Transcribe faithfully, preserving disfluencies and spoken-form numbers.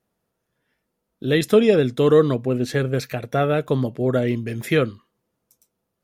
La historia del toro no puede ser descartada como pura invención.